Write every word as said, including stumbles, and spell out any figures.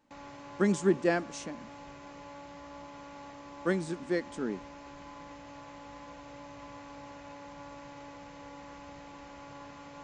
brings redemption, brings victory.